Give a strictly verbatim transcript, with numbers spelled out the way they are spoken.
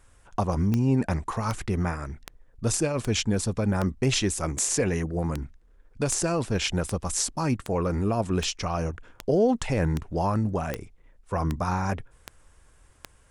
of a mean and crafty man, the selfishness of an ambitious and silly woman, the selfishness of a spiteful and loveless child, all tend one way, from bad